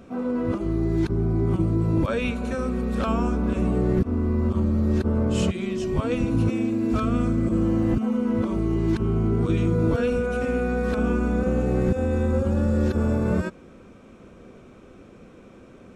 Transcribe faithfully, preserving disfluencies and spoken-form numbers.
Wake up, darling. She's waking up. We're waking up.